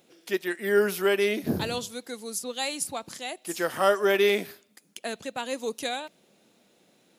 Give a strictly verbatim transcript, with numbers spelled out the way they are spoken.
Get your ears ready. Alors je veux que vos oreilles soient prêtes. Get your heart ready. Euh, préparez vos cœurs.